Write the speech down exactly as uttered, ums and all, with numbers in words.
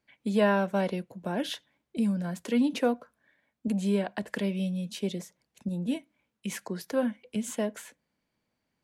Я Варя Кубаш, и у нас тройничок, где откровение через книги, искусство и секс.